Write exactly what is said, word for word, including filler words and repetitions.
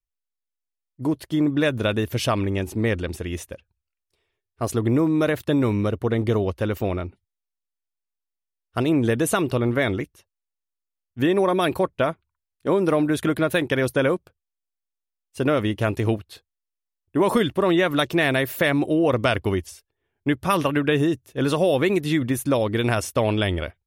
Gutkin bläddrade i församlingens medlemsregister. Han slog nummer efter nummer på den grå telefonen. Han inledde samtalen vänligt. Vi är några man korta. Jag undrar om du skulle kunna tänka dig att ställa upp. Sen övergick han till hot. Du har skyllt på de jävla knäna i fem år, Berkowitz. Nu pallrar du dig hit, eller så har vi inget judiskt lag i den här stan längre.